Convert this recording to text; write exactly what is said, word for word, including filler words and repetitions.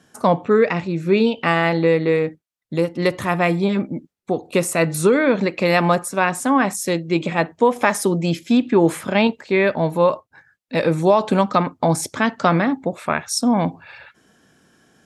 Est-ce qu'on peut arriver à le, le, le, le travailler pour que ça dure, que la motivation, elle se dégrade pas face aux défis puis aux freins qu'on va euh, voir tout le long, comme on s'y prend comment pour faire ça? On...